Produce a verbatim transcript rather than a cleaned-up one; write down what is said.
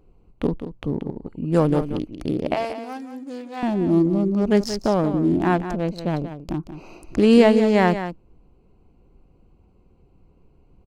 tutto, io lo vidi e non, non, non restò altra scelta. Clia, clia,